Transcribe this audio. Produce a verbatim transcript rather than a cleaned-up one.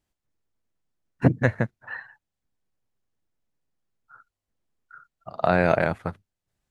ايوه ايوه فاهم.